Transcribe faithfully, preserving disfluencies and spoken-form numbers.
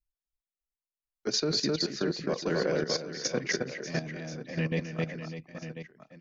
Associates refer to Butler as eccentric and an enigma.